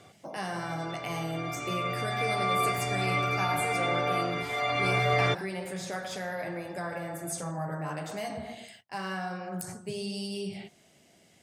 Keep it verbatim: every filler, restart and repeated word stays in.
Um, and the curriculum in the sixth grade classes are working with uh, green infrastructure and rain gardens and stormwater management. Um, the